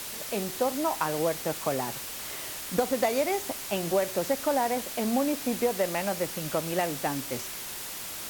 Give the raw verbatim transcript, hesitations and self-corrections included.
en torno al huerto escolar. doce talleres en huertos escolares en municipios de menos de cinco mil habitantes.